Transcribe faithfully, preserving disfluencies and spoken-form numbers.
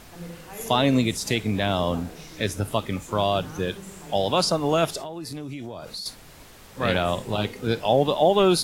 finally gets taken down as the fucking fraud that all of us on the left always knew he was. Right. You know, like all the all those